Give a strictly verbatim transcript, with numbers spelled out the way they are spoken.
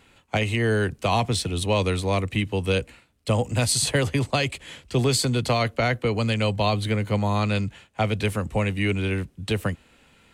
I hear the opposite as well. There's a lot of people that don't necessarily like to listen to talk back, but when they know Bob's going to come on and have a different point of view and a different